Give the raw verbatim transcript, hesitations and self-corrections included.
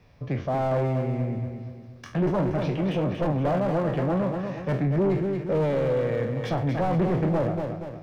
Spotify. Λοιπόν, θα ξεκινήσω με τη Φόρμουλα ένα μόνο και μόνο επειδή ε, ξαφνικά μπήκε στη μόδα.